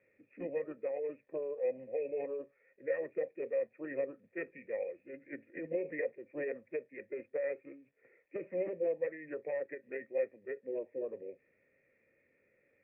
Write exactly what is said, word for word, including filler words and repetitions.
two hundred dollars per um, homeowner, and now it's up to about three hundred fifty dollars. It, it, it won't be up to three hundred fifty dollars if this passes. Just a little more money in your pocket and make life a bit more affordable.